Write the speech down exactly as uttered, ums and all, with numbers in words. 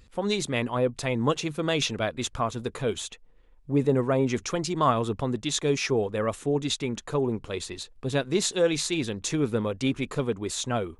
From these men I obtained much information about this part of the coast. Within a range of twenty miles upon the Disko shore there are four distinct coaling places, but at this early season two of them are deeply covered with snow.